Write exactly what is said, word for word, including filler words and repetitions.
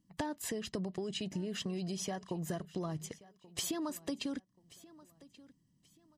Тация, чтобы получить лишнюю десятку к зарплате. Всем осточертело.